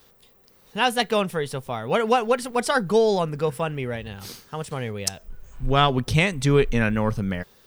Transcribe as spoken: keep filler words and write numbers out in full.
How's that going for you so far? What what what's what's our goal on the GoFundMe right now? How much money are we at? Well, we can't do it in a North America.